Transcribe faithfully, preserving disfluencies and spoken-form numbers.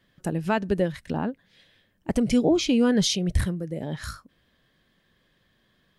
אתה לבד בדרך כלל, אתם תראו שיהיו אנשים איתכם בדרך.